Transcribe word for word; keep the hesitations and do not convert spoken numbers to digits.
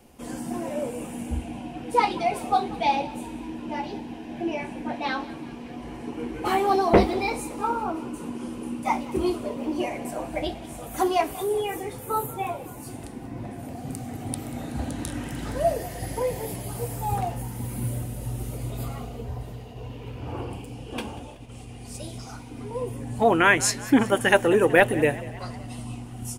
Daddy, there's bunk beds. Daddy, come here. What now? I want to live in this. Oh. Daddy, can we live in here? It's so pretty. Come here. Come here. There's bunk beds. Wait, wait, there's bunk beds. See? Oh, nice. Let's have a little bed in there.